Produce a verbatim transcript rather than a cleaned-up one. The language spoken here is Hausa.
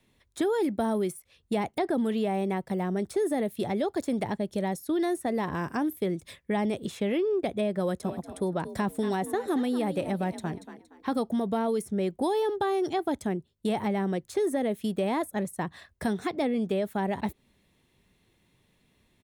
Joel Bowers ya ɗaga murya yana kalaman cin zarafi a lokacin da aka kira sunan Salah a Anfield ranar ishirin da ɗaya ga watan Oktoba kafin wasan hamayya da Everton. Haka kuma Bowers mai goyon bayan Everton ya yi alamar cin zarafi da yatsarsa kan haɗarin da ya faru a